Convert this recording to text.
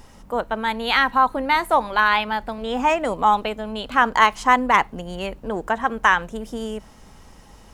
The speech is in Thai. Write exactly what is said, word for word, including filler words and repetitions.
กดประมาณนี้อ่ะพอคุณแม่ส่งไลน์มาตรงนี้ให้หนูมองไปตรงนี้ทำแอคชั่นแบบนี้หนูก็ทำตามที่พี่